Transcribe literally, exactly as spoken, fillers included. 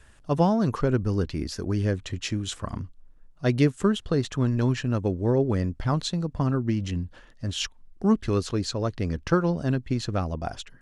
Of all incredibilities that we have to choose from, I give first place to a notion of a whirlwind pouncing upon a region and scrupulously selecting a turtle and a piece of alabaster.